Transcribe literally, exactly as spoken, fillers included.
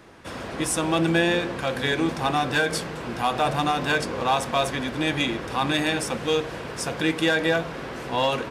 इस संबंध में खगरेरू थानाध्यक्ष, धाता थानाध्यक्ष और आसपास के जितने भी थाने हैं सबको सक्रिय किया गया और